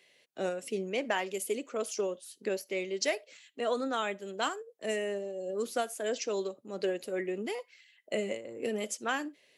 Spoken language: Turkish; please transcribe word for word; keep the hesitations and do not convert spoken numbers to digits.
e, filmi, belgeseli Crossroads gösterilecek ve onun ardından e, Vuslat Saraçoğlu moderatörlüğünde e, yönetmen